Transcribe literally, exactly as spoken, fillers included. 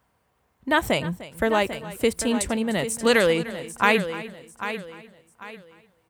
Nothing, Nothing. for like Nothing. fifteen, for like twenty minutes. fifteen, Literally, twenty minutes. I, I, I, I, I